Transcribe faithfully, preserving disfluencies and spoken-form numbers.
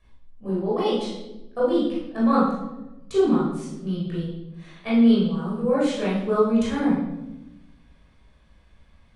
We will wait a week, a month, two months if need be, and meanwhile your strength will return.